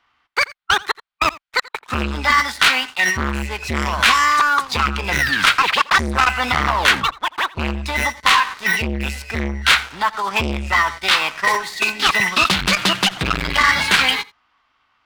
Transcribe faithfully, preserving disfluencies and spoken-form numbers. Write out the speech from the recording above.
Down the street in my six four, jacking the beat, dropping the hole. To the park to get the scoop. Knuckleheads out there, cold shoes and hoops. Down the street.